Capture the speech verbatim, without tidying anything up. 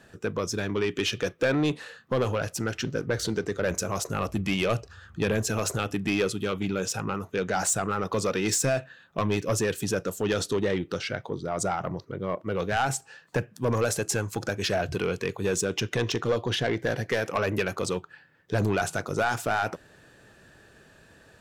ebbe az irányba lépéseket tenni. Van, ahol egyszer megszüntették a rendszerhasználati díjat. Ugye a rendszerhasználati díj az ugye a villanyszámlának vagy a gázszámlának az a része, amit azért fizet a fogyasztó, hogy eljuttassák hozzá az áramot meg a, meg a gázt. Tehát van, ahol ezt egyszerűen fogták és eltörölték, hogy ezzel csökkentsék a lakossági terheket. A lengyelek azok lenullázták az áfát.